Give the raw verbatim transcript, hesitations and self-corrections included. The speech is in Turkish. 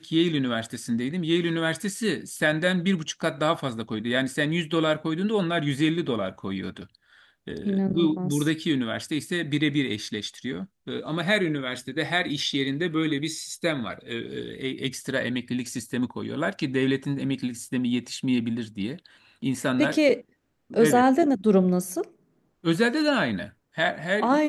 Yale Üniversitesi'ndeydim. Yale Üniversitesi senden bir buçuk kat daha fazla koydu. Yani sen yüz dolar koyduğunda onlar yüz elli dolar koyuyordu. Ee, bu İnanılmaz. buradaki üniversite ise birebir eşleştiriyor. Ee, ama her üniversitede, her iş yerinde böyle bir sistem var. Ee, e, ekstra emeklilik sistemi koyuyorlar ki devletin emeklilik sistemi yetişmeyebilir diye. İnsanlar, Peki evet. özelde ne durum nasıl? Özelde de aynı. Her her